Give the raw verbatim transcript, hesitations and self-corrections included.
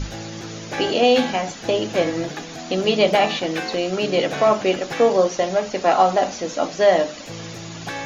P A has taken immediate action to immediate appropriate approvals and rectify all lapses observed.